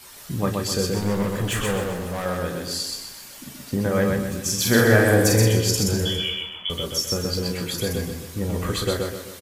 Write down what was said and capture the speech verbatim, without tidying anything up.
like you said, the more controlled environment is, you know, it's, it's very advantageous to me. So that's, that is an interesting, you know, perspective.